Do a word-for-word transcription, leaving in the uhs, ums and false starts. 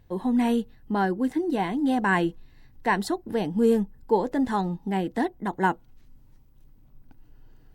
Hôm nay mời quý thính giả nghe bài Cảm xúc vẹn nguyên của tinh thần ngày Tết độc lập.